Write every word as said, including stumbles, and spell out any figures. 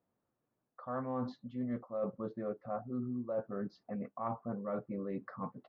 Carmont's junior club was the Otahuhu Leopards in the Auckland Rugby League competition.